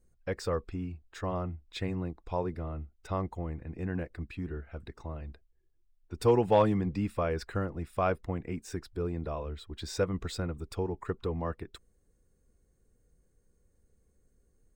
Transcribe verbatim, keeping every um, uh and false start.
X R P, Tron, Chainlink, Polygon, Toncoin, and Internet Computer have declined. The total volume in DeFi is currently five point eight six billion dollars, which is seven percent of the total crypto market.